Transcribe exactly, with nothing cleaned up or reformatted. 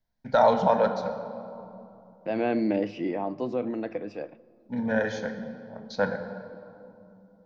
انت عاوزه على الواتساب. تمام ماشي، هنتظر منك الرسالة. ماشي. سلام.